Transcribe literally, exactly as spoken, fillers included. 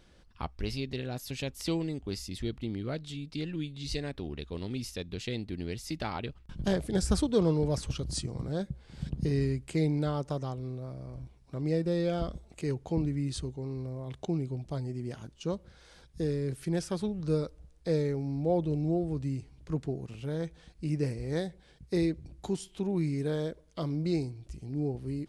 A presiedere l'associazione in questi suoi primi vagiti è Luigi Senatore, economista e docente universitario. Eh, Finestra Sud è una nuova associazione eh, che è nata da una, una mia idea che ho condiviso con alcuni compagni di viaggio. Eh, Finestra Sud è un modo nuovo di proporre idee e costruire ambienti nuovi